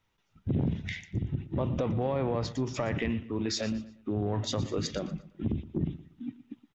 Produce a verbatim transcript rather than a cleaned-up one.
But the boy was too frightened to listen to words of wisdom.